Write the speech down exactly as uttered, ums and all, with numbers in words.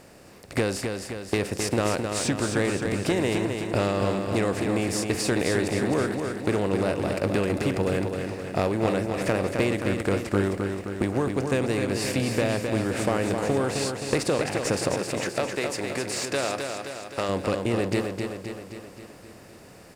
Because if it's not super great at the beginning, um, you know, if it needs, if certain areas need work, we don't want to let like a billion people in. Uh, we want to kind of have a beta group go through. We work with them, they give us feedback, we refine the course. They still have access to all the feature updates and good stuff, um, but in a